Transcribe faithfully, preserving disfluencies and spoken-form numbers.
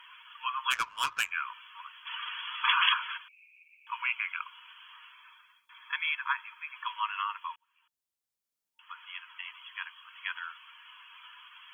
Wasn't like a month ago. A week ago. I mean, I think we can go on and on about, but at the end of the day, you gotta put together